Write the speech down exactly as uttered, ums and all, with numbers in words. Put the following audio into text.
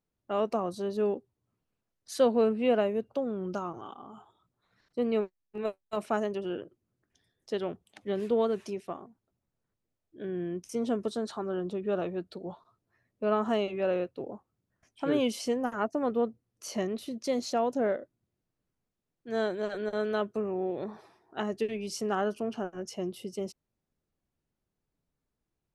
然后导致就社会越来越动荡啊。就你有没有发现，就是这种人多的地方，嗯，精神不正常的人就越来越多，流浪汉也越来越多。他们与其拿这么多钱去建 shelter， 那那那那不如，哎，就与其拿着中产的钱去建。